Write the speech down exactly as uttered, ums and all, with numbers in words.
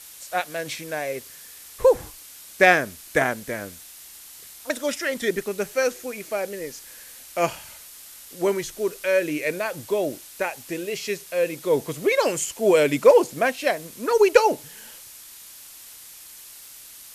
at Manchester United. Whew, damn, damn, damn. Let's go straight into it, because the first forty-five minutes, uh, when we scored early, and that goal, that delicious early goal, because we don't score early goals, Manchester United. No, we don't.